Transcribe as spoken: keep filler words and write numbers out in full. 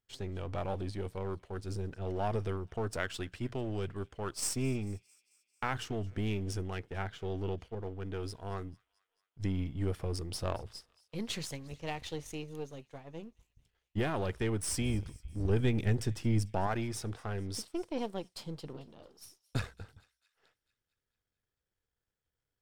thing though about all these U F O reports is in a lot of the reports, actually, people would report seeing actual beings in like the actual little portal windows on the U F Os themselves. Interesting. They could actually see who was like driving. Yeah, like they would see living entities, bodies, sometimes. I think they have like tinted windows.